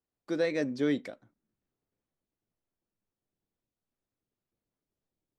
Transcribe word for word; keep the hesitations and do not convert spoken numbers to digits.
副題がジョイかな。